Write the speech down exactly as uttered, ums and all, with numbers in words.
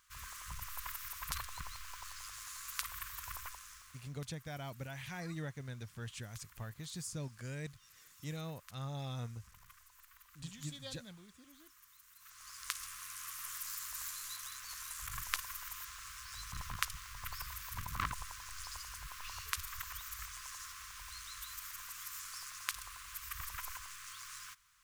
You can go check that out, but I highly recommend the first Jurassic Park. It's just so good, you know. Um, Did you, you see that ju- in the movie theaters? Yet?